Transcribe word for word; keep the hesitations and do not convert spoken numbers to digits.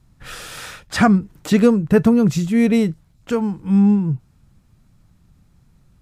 참 지금 대통령 지지율이 좀 음,